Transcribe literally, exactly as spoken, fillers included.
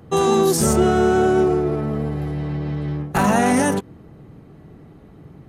slow. I had